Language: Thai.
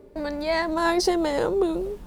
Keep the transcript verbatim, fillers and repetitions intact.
มันแย่มากใช่ไหมมึง